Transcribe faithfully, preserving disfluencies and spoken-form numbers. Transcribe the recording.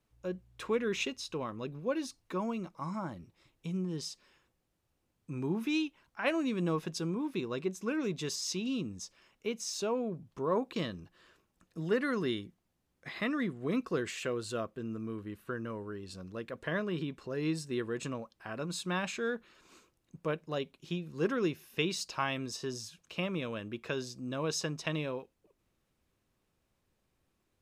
a Twitter shitstorm. Like, what is going on in this movie? I don't even know if it's a movie. Like, it's literally just scenes. It's so broken. Literally, Henry Winkler shows up in the movie for no reason. Like, apparently he plays the original Atom Smasher, but like he literally FaceTimes his cameo in because Noah Centineo